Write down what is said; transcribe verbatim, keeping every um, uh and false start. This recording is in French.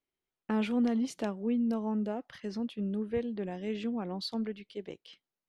Un journaliste à Rouyn-Noranda présente une nouvelle de la région à l'ensemble du Québec.